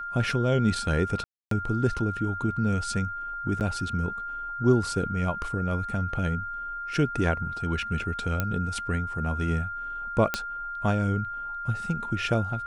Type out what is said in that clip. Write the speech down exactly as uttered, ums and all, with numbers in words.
I shall only say that I hope a little of your good nursing with ass's milk will set me up for another campaign, should the Admiralty wish me to return in the spring for another year. But, I own, I think we shall have